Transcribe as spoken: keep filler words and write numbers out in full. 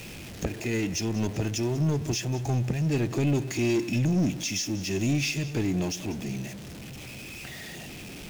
perché giorno per giorno possiamo comprendere quello che Lui ci suggerisce per il nostro bene.